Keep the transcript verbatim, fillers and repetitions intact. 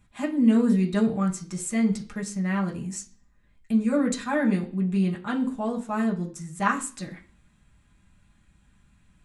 Heaven knows we don't want to descend to personalities, and your retirement would be an unqualifiable disaster.